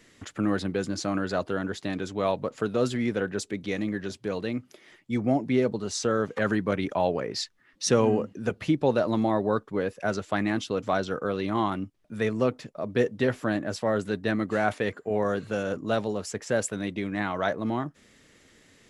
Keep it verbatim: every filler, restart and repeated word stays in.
entrepreneurs and business owners out there understand as well. But for those of you that are just beginning or just building, you won't be able to serve everybody always. So mm. the people that Lamar worked with as a financial advisor early on, they looked a bit different as far as the demographic or the level of success than they do now, right, Lamar?